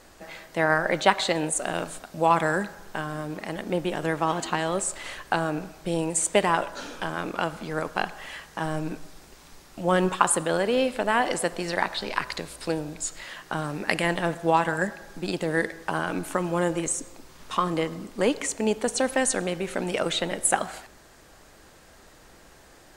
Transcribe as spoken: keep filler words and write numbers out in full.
There are ejections of water um, and maybe other volatiles um, being spit out um, of Europa. Um, one possibility for that is that these are actually active plumes, um, again, of water, either um, from one of these ponded lakes beneath the surface or maybe from the ocean itself.